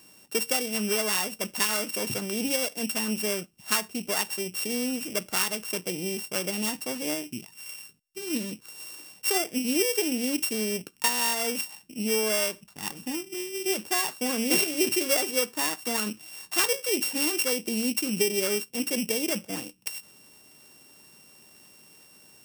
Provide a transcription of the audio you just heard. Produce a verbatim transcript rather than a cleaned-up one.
to study and realize the power of social media in terms of how people actually choose the products that they use for their natural hair? Yes. Hmm. So using YouTube as your platform, your platform, using YouTube as your platform, how did you translate the YouTube videos into data points?